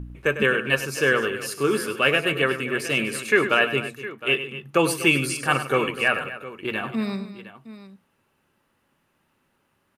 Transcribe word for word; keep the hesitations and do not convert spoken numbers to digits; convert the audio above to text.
that they're necessarily exclusive. Like, I think everything you're saying is true, but I think it, those themes kind of go together, you know? Mm. You know? Mm.